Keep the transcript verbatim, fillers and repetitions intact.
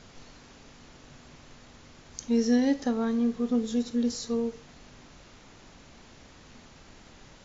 из-за этого они будут жить в лесу